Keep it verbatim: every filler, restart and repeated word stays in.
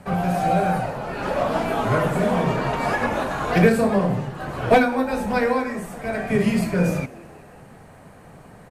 Me dê sua mão. Olha, uma das maiores características